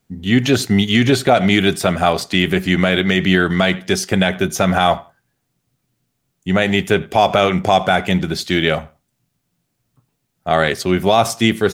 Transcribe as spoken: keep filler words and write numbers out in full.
You just you just got muted somehow, Steve. If you might have, maybe your mic disconnected somehow. You might need to pop out and pop back into the studio. All right, so we've lost Steve for